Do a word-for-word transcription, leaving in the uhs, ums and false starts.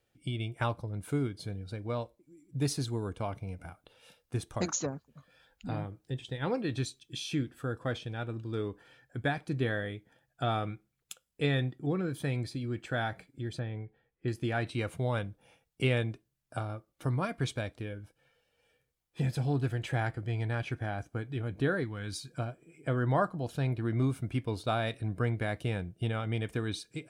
eating alkaline foods. And you'll say, well, this is where we're talking about, this part. Exactly. Yeah. Um, interesting. I wanted to just shoot for a question out of the blue, back to dairy. Um, and one of the things that you would track, you're saying, is the I G F one. And uh, from my perspective, yeah, it's a whole different track of being a naturopath, but you know, dairy was uh, a remarkable thing to remove from people's diet and bring back in. You know, I mean, if there was,